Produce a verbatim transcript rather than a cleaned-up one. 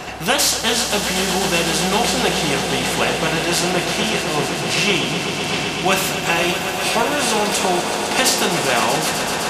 This is a bugle that is not in the key of B flat, but it is in the key of G with a horizontal piston valve